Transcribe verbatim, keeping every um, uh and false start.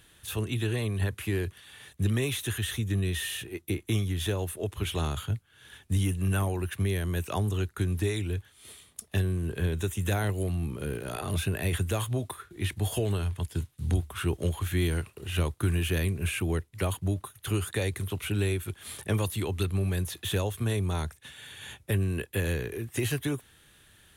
Van iedereen heb je de meeste geschiedenis in jezelf opgeslagen, die je nauwelijks meer met anderen kunt delen. En uh, dat hij daarom uh, aan zijn eigen dagboek is begonnen. Want het boek zo ongeveer zou kunnen zijn een soort dagboek, terugkijkend op zijn leven en wat hij op dat moment zelf meemaakt. En uh, het is natuurlijk